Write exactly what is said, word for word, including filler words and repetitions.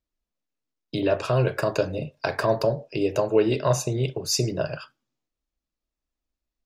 Il apprend le cantonais à Canton et est envoyé enseigner au séminaire.